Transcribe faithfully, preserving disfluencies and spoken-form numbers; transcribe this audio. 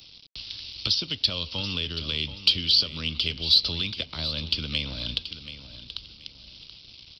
Pacific Telephone later laid two submarine cables to link the island to the mainland.